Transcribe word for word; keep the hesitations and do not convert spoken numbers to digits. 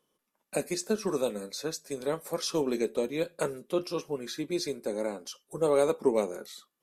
Aquestes ordenances tindran força obligatòria en tots els municipis integrants, una vegada aprovades.